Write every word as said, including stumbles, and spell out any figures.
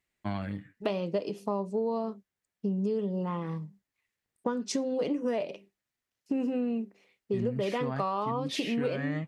Rồi. Bẻ gậy phò vua hình như là Quang Trung, Nguyễn Huệ. Thì lúc Kiểm đấy đang soát, có kiểm Trịnh Nguyễn soát.